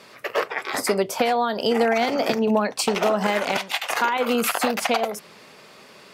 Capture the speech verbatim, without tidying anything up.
So you have a tail on either end, and you want to go ahead and tie these two tails.